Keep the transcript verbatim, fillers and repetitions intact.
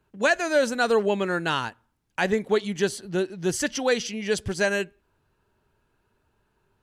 Whether there's another woman or not, I think what you just, the, the situation you just presented,